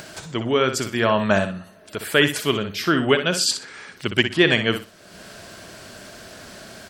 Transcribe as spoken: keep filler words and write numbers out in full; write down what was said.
the words of the Amen, the faithful and true witness, the beginning of